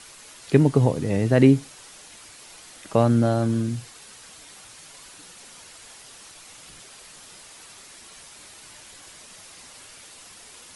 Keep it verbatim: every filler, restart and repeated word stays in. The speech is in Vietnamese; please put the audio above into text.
kiếm một cơ hội để ra đi. Còn um,